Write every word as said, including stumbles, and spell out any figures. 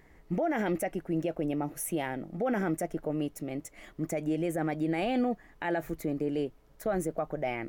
Mbona hamtaki kuingia kwenye mahusiano? Mbona hamtaki commitment? Mtajieleza majina yenu alafu tuendelee. Tuanze kwako Diana.